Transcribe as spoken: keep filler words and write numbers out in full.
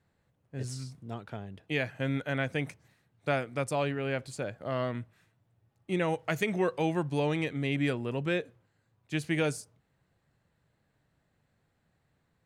It's, it's not kind. Yeah, and, and I think that that's all you really have to say. Um, you know, I think we're overblowing it maybe a little bit just because